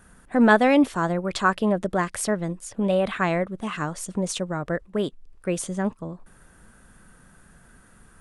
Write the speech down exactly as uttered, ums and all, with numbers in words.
Her mother and father were talking of the black servants whom they had hired with the house of Mister Robert Waite, Grace's uncle.